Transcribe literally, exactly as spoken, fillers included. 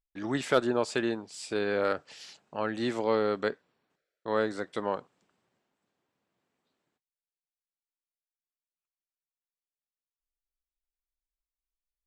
Louis-Ferdinand Céline, c'est euh, un livre. euh, ben, ouais, exactement.